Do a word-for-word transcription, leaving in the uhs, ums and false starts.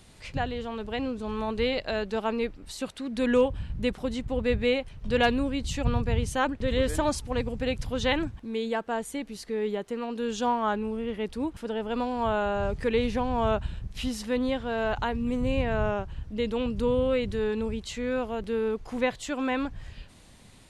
La Légion de Bray nous ont demandé euh, de ramener surtout de l'eau, des produits pour bébés, de la nourriture non périssable, de l'essence pour les groupes électrogènes. Mais il n'y a pas assez puisqu'il y a tellement de gens à nourrir et tout. Il faudrait vraiment euh, que les gens euh, puissent venir euh, amener euh, des dons d'eau et de nourriture, de couverture même.